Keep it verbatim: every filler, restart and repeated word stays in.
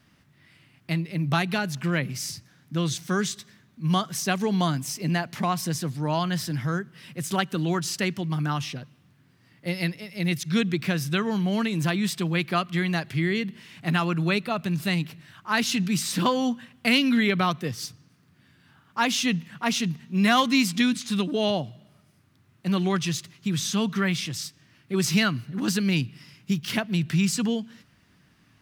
And, and by God's grace, those first mo- several months in that process of rawness and hurt, it's like the Lord stapled my mouth shut. And, and, and it's good because there were mornings I used to wake up during that period, and I would wake up and think, I should be so angry about this. I should, I should nail these dudes to the wall. And the Lord just, he was so gracious. It was him. It wasn't me. He kept me peaceable.